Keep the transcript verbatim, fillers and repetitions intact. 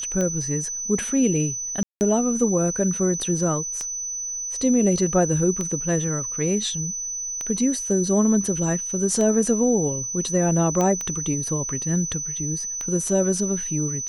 purposes would freely, and for the love of the work and for its results, stimulated by the hope of the pleasure of creation, produce those ornaments of life for the service of all, which they are now bribed to produce or pretend to produce for the service of a few rich